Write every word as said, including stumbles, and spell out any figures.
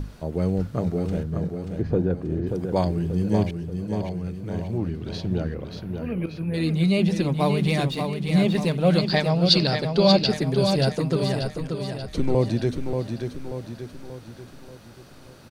啊，玩我漫博台面ဆက်ချက်တွေပါဝင်နေနေနေနေနိုင်မှုတွေကိုရှင်းပြခဲ့ပါရှင်းပြခဲ့ပါမျိုးစုံတွေငင်းငင်းဖြစ်စဉ်မှာပါဝင်ခြင်းအဖြစ်ငင်းငင်းဖြစ်စဉ်ဘယ်တော့ခိုင်မာမှုရှိလာပဲတွားဖြစ်စဉ်မျိုးဆရာသုံးသပ်ရသုံးသပ်ရကျွန်တော်ဒီတဲ့ကျွန်တော်ဒီတဲ့ကျွန်တော်ဒီတဲ့ကျွန်တော်ဒီတဲ့